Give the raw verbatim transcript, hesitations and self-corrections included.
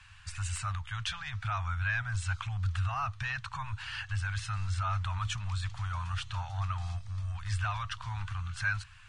Ste se sad uključili, pravo je vreme za Klub dva petkom, rezervisan za domaću muziku i ono što ona u, u izdavačkom, producentskom